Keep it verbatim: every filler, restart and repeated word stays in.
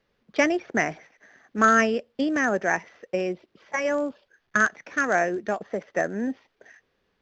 Jenny Smith. My email address is sales at caro dot systems.